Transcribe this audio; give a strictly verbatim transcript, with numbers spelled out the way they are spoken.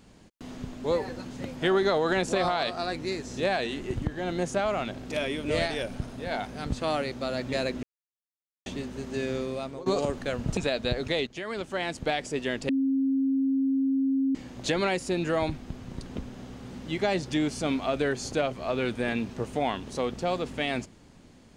Well, yeah, here we go. We're going to say well, hi. I like this. Yeah, you, you're going to miss out on it. Yeah, you have no yeah. idea. Yeah. I'm sorry, but I got a shit to do. I'm a well, worker. That, that, okay, Jeremy LaFrance, Backstage Entertainment. Gemini Syndrome. You guys do some other stuff other than perform. So tell the fans